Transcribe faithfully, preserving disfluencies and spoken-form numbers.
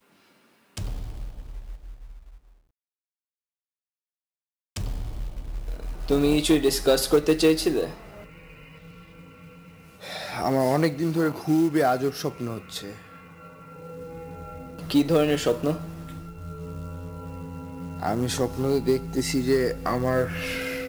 তুমি কিছু ডিসকাস করতে চেয়েছিলে? আমার অনেক দিন ধরে খুবই আজব স্বপ্ন হচ্ছে। কি ধরনের স্বপ্ন? আমি স্বপ্ন দেখতেছি যে আমার